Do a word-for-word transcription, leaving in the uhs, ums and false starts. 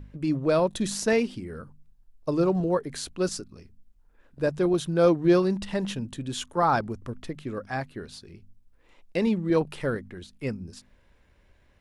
be well to say here, a little more explicitly, that there was no real intention to describe with particular accuracy any real characters in this